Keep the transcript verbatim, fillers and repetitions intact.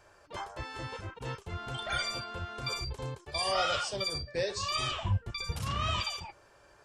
Oh, that son of a bitch.